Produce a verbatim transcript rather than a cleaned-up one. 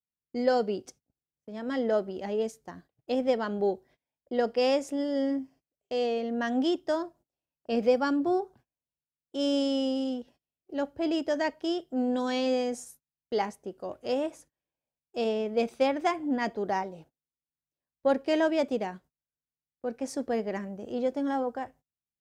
Lobit, se llama lobi, ahí está, es de bambú. Lo que es el, el manguito es de bambú y los pelitos de aquí no es plástico, es eh, de cerdas naturales. ¿Por qué lo voy a tirar? Porque es súper grande y yo tengo la boca